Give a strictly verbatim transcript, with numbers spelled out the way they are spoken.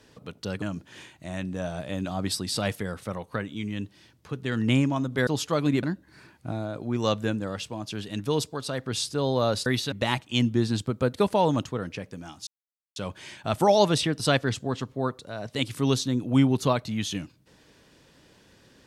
But uh, and uh, and obviously Cy-Fair Federal Credit Union put their name on the barrel. Still struggling to get Uh, we love them. They're our sponsors. And Villa Sport Cyprus still uh, back in business, but but go follow them on Twitter and check them out. So uh, for all of us here at the Cy-Fair Sports Report, uh, thank you for listening. We will talk to you soon.